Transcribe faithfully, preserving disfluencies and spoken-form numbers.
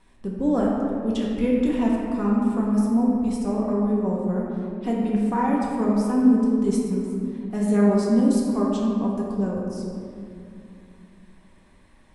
The bullet, which appeared to have come from a small pistol or revolver, had been fired from some little distance, as there was no scorching of the clothes.